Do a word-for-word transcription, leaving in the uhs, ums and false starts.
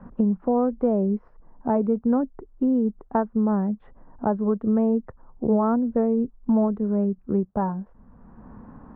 In four days I did not eat as much as would make one very moderate repast.